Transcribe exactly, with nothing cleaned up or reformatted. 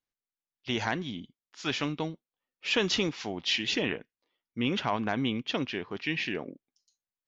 李含乙，字生东，顺庆府渠县人，明朝南明政治和军事人物。